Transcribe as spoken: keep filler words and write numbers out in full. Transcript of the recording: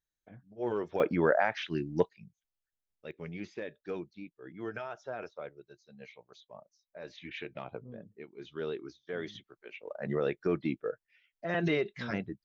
more of what you were actually looking for. Like when you said go deeper, you were not satisfied with its initial response, as you should not have mm. been. It was really, it was very mm. superficial. And you were like, go deeper. And it mm. kind of